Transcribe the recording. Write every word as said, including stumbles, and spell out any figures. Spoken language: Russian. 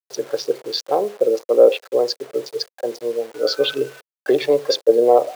Тех кассетных станов, предоставляющих воинский полицейский контингент, заслушали брифинг господина